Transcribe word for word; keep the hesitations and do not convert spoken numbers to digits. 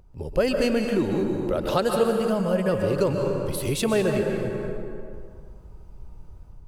Mobile పేమెంట్లు ప్రధాన స్రవంతిగా మారిన వేగం విశేషమైనది.